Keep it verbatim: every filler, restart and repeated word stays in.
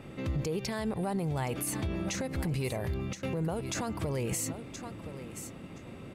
daytime running lights, trip computer, remote trunk release,